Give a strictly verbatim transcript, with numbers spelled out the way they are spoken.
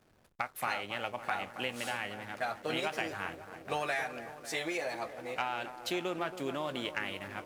ปลั๊กไฟเงี้ยเราก็ไปเล่นไม่ได้ใช่ไหมครับตัวนี้ก็ใส่ถ่านโรแลนด์ซีรีส์อะไรครับอันนี้ชื่อรุ่นว่า Juno ดี ไอ นะครับ